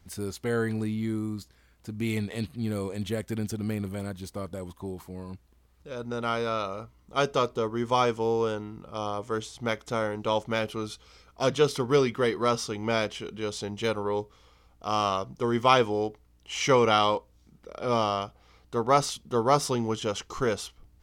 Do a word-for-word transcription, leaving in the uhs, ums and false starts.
to sparingly used to being, in, you know, injected into the main event. I just thought that was cool for him. Yeah, and then I uh, I thought the Revival and uh, versus McIntyre and Dolph match was uh, just a really great wrestling match, just in general. Uh, the Revival showed out. Uh, the rest, the wrestling was just crisp.